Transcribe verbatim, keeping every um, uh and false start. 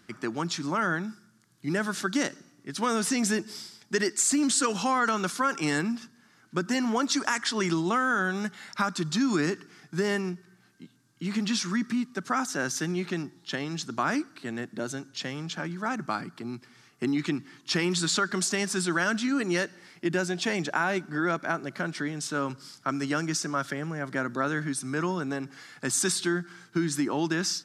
that once you learn, you never forget. It's one of those things that, that it seems so hard on the front end, but then once you actually learn how to do it, then you can just repeat the process, and you can change the bike, and it doesn't change how you ride a bike. And, and you can change the circumstances around you, and yet it doesn't change. I grew up out in the country, and so I'm the youngest in my family. I've got a brother who's the middle, and then a sister who's the oldest.